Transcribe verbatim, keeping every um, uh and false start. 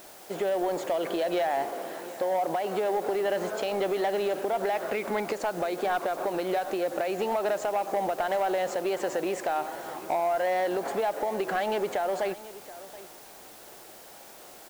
जो है वो इंस्टॉल किया गया है। तो और बाइक जो है वो पूरी तरह से चेंज अभी लग रही है, पूरा ब्लैक ट्रीटमेंट के साथ बाइक यहाँ पे आपको मिल जाती है। प्राइसिंग वगैरह सब आपको हम बताने वाले हैं, सभी एसेसरीज़ का, और लुक्स भी आपको हम दिखाएंगे भी चारों साइड।